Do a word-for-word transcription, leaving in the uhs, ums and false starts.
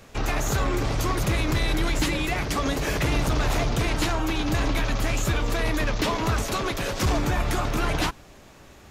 Some drums came in, you ain't see that coming. Hands on my head, can't tell me nothing. Got a taste of the fame and upon my stomach. Throw it back up like